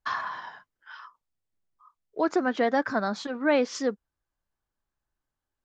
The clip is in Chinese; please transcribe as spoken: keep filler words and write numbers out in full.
我怎么觉得可能是瑞士